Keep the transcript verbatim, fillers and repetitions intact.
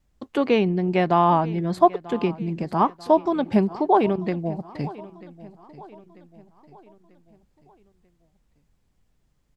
쪽에 있는 게 나아? 아니면 서부 쪽에 있는 게 나아? 서부는 밴쿠버 이런 데인 것 같아.